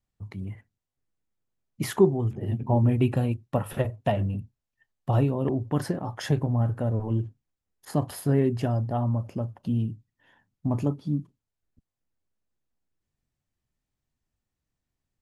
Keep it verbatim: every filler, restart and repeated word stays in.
होती है। इसको बोलते हैं कॉमेडी का एक परफेक्ट टाइमिंग भाई। और ऊपर से अक्षय कुमार का रोल सबसे ज्यादा, मतलब कि मतलब कि